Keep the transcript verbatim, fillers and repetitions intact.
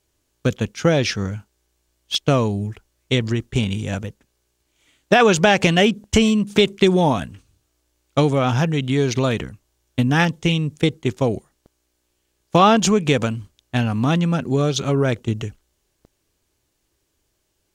but the treasurer stole every penny of it. That was back in eighteen fifty-one, over a hundred years later. In nineteen fifty-four, funds were given and a monument was erected